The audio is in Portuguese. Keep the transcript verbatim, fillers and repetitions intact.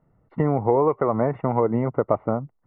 Tinha um rolo, pelo menos, tinha um rolinho, foi passando.